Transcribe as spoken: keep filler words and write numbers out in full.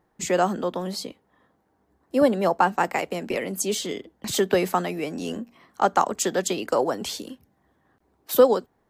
学到很多东西，因为你没有办法改变别人，即使是对方的原因而导致的这一个问题。所以我